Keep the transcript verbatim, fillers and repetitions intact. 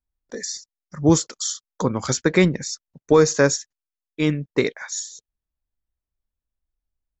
arbustos con hojas pequeñas, opuestas, enteras.